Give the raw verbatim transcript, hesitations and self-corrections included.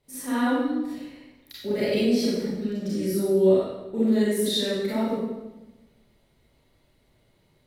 haben oder ähnliche Puppen, die so unrealistische Körper